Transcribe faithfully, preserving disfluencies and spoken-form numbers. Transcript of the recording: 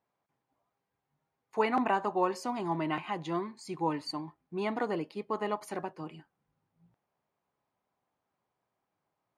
Fue nombrado Wolfson en homenaje a John C. Wolfson, miembro del equipo del observatorio.